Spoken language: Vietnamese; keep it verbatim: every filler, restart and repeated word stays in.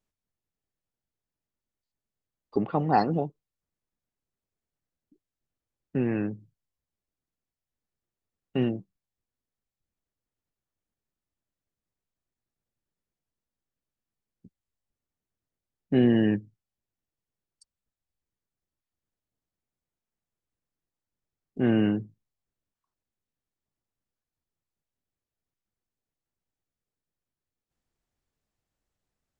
Cũng không hẳn thôi. Ừm. Ừm. Ừm. Ừm.